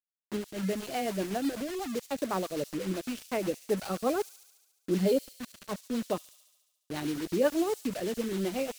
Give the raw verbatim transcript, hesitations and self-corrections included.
إن البني آدم لما بيغلط بيتحاسب على غلطه، لأن مفيش حاجة بتبقى غلط ونهايتها هتكون صح. يعني اللي بيغلط يبقى لازم النهاية